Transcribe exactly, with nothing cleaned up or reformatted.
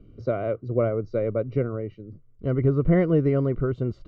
So that's what I would say about Generations. Yeah, because apparently the only person